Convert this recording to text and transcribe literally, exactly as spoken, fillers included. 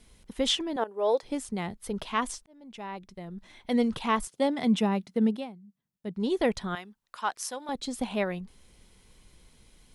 The fisherman unrolled his nets and cast them and dragged them, and then cast them and dragged them again, but neither time caught so much as a herring.